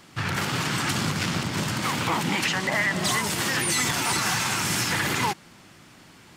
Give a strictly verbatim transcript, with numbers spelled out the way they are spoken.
Mission ends in